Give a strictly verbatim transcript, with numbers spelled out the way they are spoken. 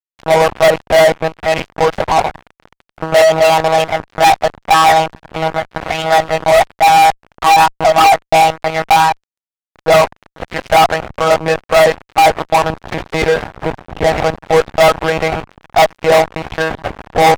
lower price tag than any sports model. Mainly on the maintenance threat of styling, numerous marine rendering horsepower, all out of large bang on your back. So, if you're shopping for a mid-price, high-performance two-seater with genuine sports car breeding, upscale features, full